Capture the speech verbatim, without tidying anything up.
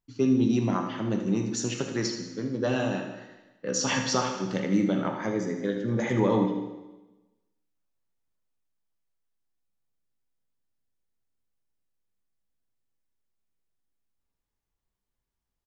فيلم ليه مع محمد هنيدي بس أنا مش فاكر اسمه الفيلم ده. صاحب صاحبه تقريبا او حاجه زي كده. الفيلم ده حلو قوي.